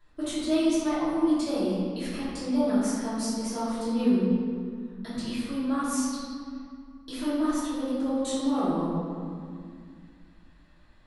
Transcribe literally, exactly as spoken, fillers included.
But today is my only day if Captain Lennox comes this afternoon. And if we must, if I must really bolt tomorrow,